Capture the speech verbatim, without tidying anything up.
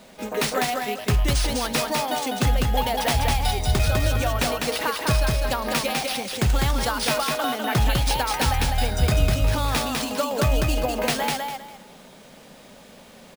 This one strong should be labeled as a hatchet. Some of y'all niggas hot, suck on gashing. Clowns, I spot them and I can't stop laughing. Easy come, easy go, easy gon' be laughing.